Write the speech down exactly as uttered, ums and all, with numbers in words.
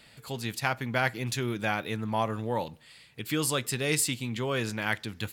difficulty of tapping back into that in the modern world. It feels like today seeking joy is an act of